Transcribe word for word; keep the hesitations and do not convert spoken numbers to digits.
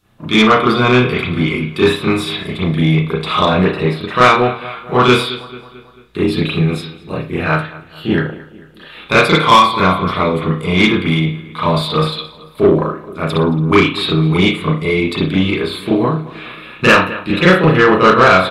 being represented. It can be a distance, it can be the time it takes to travel, or just basic units like we have here. That's a cost now from traveling from A to B costs us four. That's our weight. So the weight from A to B is four. Now, be careful here with our graphs.